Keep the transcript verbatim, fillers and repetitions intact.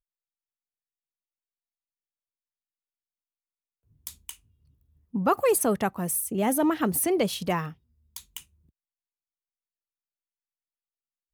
Bakwai sau takwas ya zama hamsin da shida.